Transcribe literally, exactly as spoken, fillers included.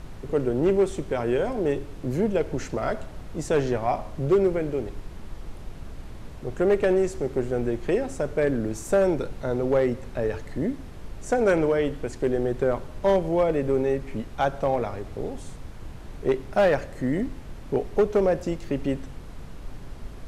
école de niveau supérieur, mais vu de la couche M A C, il s'agira de nouvelles données. Donc le mécanisme que je viens de décrire s'appelle le Send and Wait A R Q. Send and Wait parce que l'émetteur envoie les données puis attend la réponse. Et A R Q pour Automatic Repeat